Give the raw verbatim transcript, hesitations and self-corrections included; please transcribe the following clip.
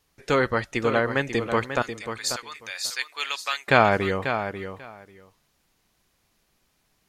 Un settore particolarmente importante in questo contesto è quello bancario.